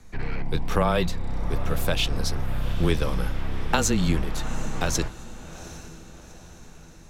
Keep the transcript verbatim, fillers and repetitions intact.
With pride, with professionalism, with honor. As a unit, as a